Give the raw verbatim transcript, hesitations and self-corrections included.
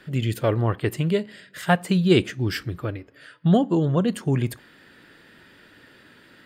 دیجیتال مارکتینگ خط یک گوش میکنید. ما به عنوان تولید